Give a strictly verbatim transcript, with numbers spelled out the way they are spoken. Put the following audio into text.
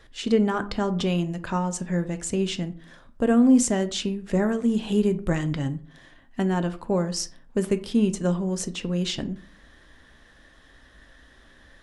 She did not tell Jane the cause of her vexation, but only said she verily hated Brandon, and that, of course, was the key to the whole situation.